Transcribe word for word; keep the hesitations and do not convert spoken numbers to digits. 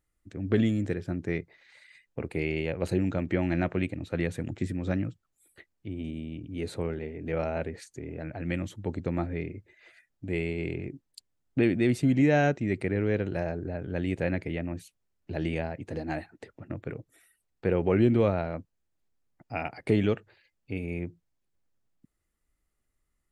un pelín interesante porque va a salir un campeón en el Napoli que no salía hace muchísimos años y, y eso le, le va a dar este, al, al menos un poquito más de, de, de, de visibilidad y de querer ver la, la, la liga italiana, que ya no es la liga italiana de antes, pues, ¿no? Pero, pero volviendo a, a, a Keylor, eh,